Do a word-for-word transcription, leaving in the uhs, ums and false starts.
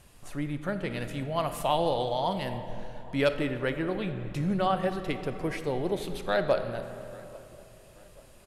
three D printing. And if you want to follow along and be updated regularly, do not hesitate to push the little subscribe button that